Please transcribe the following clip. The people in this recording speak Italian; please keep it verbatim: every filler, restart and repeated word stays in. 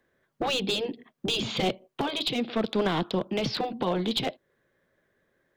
Weedin disse: "Pollice infortunato, nessun pollice".